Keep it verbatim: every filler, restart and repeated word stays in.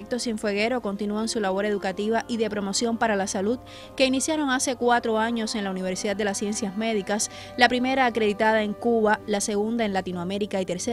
Cienfueguero continúan su labor educativa y de promoción para la salud que iniciaron hace cuatro años en la Universidad de las Ciencias Médicas, la primera acreditada en Cuba, la segunda en Latinoamérica y tercera